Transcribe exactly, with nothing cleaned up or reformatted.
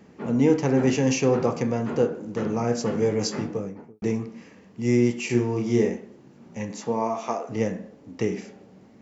A new television show documented the lives of various people, including Yu Zhuye and Chua Hak Lien Dave.